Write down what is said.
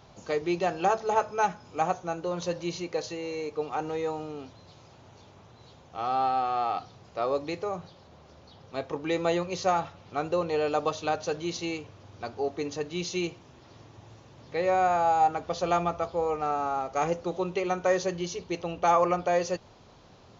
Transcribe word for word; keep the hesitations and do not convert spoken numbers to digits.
Kaibigan, lahat-lahat na. Lahat nandoon sa G C kasi kung ano yung uh, tawag dito. May problema yung isa. Nandoon, nilalabas lahat sa G C. Nag-open sa G C. Kaya nagpasalamat ako na kahit kukunti lang tayo sa G C, pitong tao lang tayo sa